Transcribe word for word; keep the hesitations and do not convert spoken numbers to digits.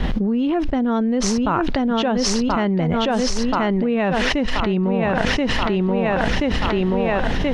We have been on this we spot have been on just this ten minutes. Just ten. We have fifty more. We have fifty more. We have fifty more.